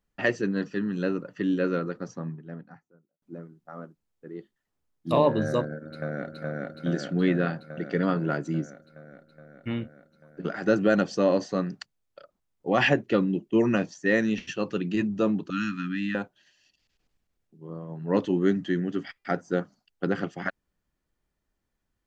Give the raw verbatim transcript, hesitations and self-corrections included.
باحس إن الفيلم الأزرق الفيل الأزرق ده قسمًا بالله من أحسن الأفلام اللي اتعملت في التاريخ ل آه بالضبط. اللي اسمه إيه ده، لكريم عبد العزيز. إمم. الأحداث بقى نفسها أصلًا واحد كان دكتور نفساني شاطر جدًا بطريقة غبية، ومراته وبنته يموتوا في حادثة، فدخل في ح